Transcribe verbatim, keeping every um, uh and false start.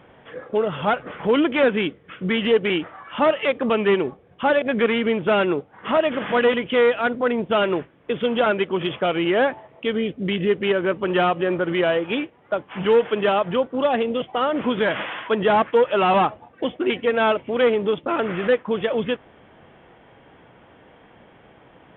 ਹੁਣ ਹਰ ਖੁੱਲ੍ਹ ਕੇ ਅਸੀਂ ਬੀਜੇਪੀ ਹਰ ਇੱਕ ਬੰਦੇ ਨੂੰ, ਹਰ ਇੱਕ ਗਰੀਬ ਇਨਸਾਨ ਨੂੰ, ਹਰ ਇੱਕ ਪੜ੍ਹੇ ਲਿਖੇ ਅਨਪੜ੍ਹ ਇਨਸਾਨ ਨੂੰ ਇਹ ਸਮਝਾਉਣ ਦੀ ਕੋਸ਼ਿਸ਼ ਕਰ ਰਹੀ ਹੈ कि भी बीजेपी अगर पंजाब के अंदर भी आएगी तो जो पंजाब जो पूरा हिंदुस्तान खुश है, पंजाब तो अलावा उस तरीके नाल पूरे हिंदुस्तान जिदे खुश है उस